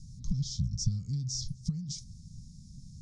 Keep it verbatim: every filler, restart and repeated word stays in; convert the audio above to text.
question. So it's French